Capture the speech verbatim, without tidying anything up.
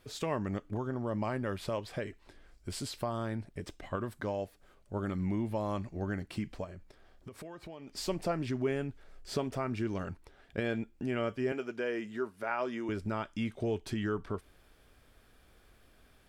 the storm, and we're going to remind ourselves, hey, this is fine. It's part of golf. We're going to move on. We're going to keep playing. The fourth one, sometimes you win, sometimes you learn. And, you know, at the end of the day, your value is not equal to your performance.